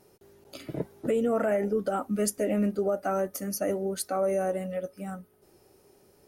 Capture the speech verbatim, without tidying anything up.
Behin horra helduta, beste elementu bat agertzen zaigu eztabaidaren erdian.